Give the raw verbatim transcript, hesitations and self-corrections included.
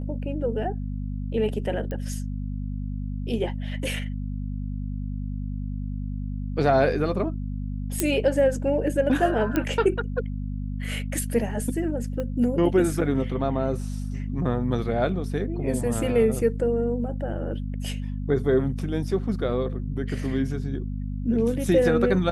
fucking lugar y le quita las gafas. Y ya. O sea, ¿es de la trama? Sí, o sea, es como, es de la trama, porque ¿qué esperaste? Más no, no pues esperaría una trama más, más, más real, no sé. Como ese más... silencio todo matador. Pues fue un silencio juzgador de que tú me dices y yo. No, sí, se nota que no la